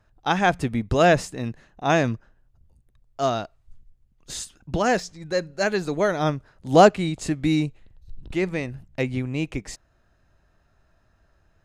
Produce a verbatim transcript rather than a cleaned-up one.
I have to be blessed, and I am uh blessed. That that is the word. I'm lucky to be given a unique experience.